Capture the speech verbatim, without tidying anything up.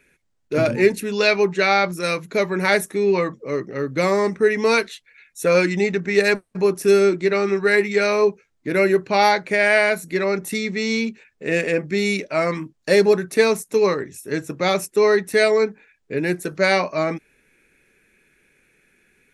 uh, mm-hmm. entry level jobs of covering high school are, are, are gone pretty much. So you need to be able to get on the radio, get on your podcast, get on T V, and, and be um, able to tell stories. It's about storytelling, and it's about um,